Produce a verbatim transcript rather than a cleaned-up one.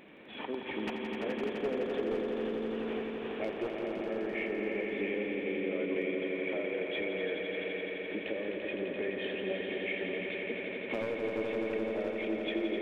However, this is actually too